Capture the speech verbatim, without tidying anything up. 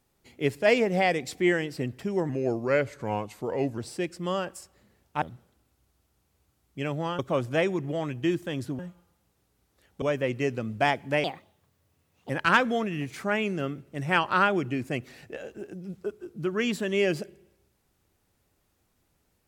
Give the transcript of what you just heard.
If they had had experience in two or more restaurants for over six months, I, you know why? Because they would want to do things the way, the way they did them back there. And I wanted to train them in how I would do things. The reason is,